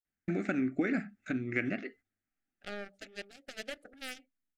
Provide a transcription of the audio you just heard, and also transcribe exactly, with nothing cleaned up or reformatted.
Mỗi phần cuối à? Phần gần nhất ấy. Ờ, phần gần nhất, phần gần nhất cũng hay.